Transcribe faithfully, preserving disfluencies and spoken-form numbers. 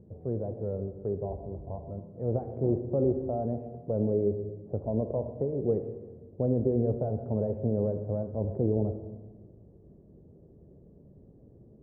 a three-bedroom, three-bathroom apartment. It was actually fully furnished when we took on the property, which when you're doing your service accommodation, your rent to rent, obviously you want to